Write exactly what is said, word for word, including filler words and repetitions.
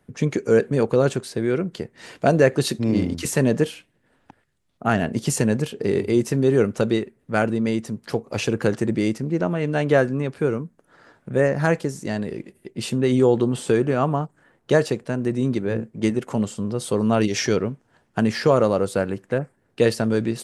Çünkü öğretmeyi o kadar çok seviyorum ki. Ben de yaklaşık e, Hmm. iki senedir, aynen iki senedir e, eğitim veriyorum. Tabii verdiğim eğitim çok aşırı kaliteli bir eğitim değil ama elimden geldiğini yapıyorum. Ve herkes yani işimde iyi olduğumu söylüyor ama gerçekten dediğin gibi gelir konusunda sorunlar yaşıyorum. Hani şu aralar özellikle gerçekten böyle bir